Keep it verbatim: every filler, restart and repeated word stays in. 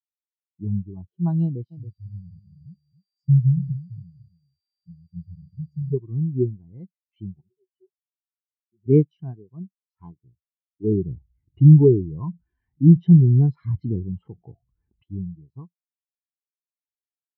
용기와 희망의 메시지. 적으로는 유행가의 주인공. 내 취하력은 사 개, 왜 이래, 빙고에 이어 이천육 년 사 집 앨범 수록곡 비행기에서